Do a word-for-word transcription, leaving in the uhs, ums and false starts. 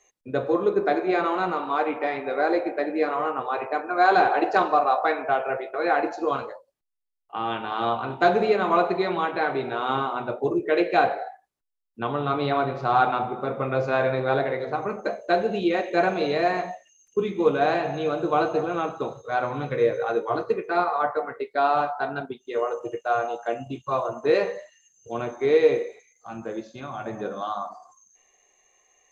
இந்த பொருளுக்கு தகுதியானவனா நான் மாறிட்டேன், இந்த வேலைக்கு தகுதியானவனா நான் மாறிட்டேன் அப்படின்னா வேலை அடிச்சான் பாடுற அப்பாயின்மெண்ட் ஆர்டர் அப்படின்ற மாதிரி அடிச்சிருவானுங்க. ஆனா அந்த தகுதியை நான் வளர்த்துக்கவே மாட்டேன் அப்படின்னா அந்த பொருள் கிடைக்காது. நம்மள நாம ஏமாத்தி சார் நான் ப்ரிப்பேர் பண்றேன் சார் எனக்கு வேலை கிடைக்கல சார் அப்புறம் தகுதிய திறமைய குறிக்கோளை நீ வந்து வளர்த்துக்கலன்னு அர்த்தம், வேற ஒண்ணும் கிடையாது. அது வளர்த்துக்கிட்டா ஆட்டோமேட்டிக்கா தன்னம்பிக்கையை வளர்த்துக்கிட்டா நீ கண்டிப்பா வந்து உனக்கு அந்த விஷயம் அடைஞ்சிடலாம்.